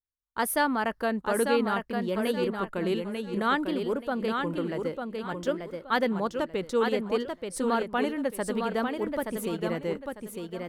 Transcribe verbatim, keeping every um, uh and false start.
அசாம்-அரக்கன் படுகை நாட்டின் எண்ணெய் இருப்புக்களில் நான்கில் ஒரு பங்கைக் கொண்டுள்ளது மற்றும் அதன் மொத்த பெட்ரோலியத்தில் சுமார் பன்னிரண்டு சதவிகிதம் உற்பத்தி செய்கிறது.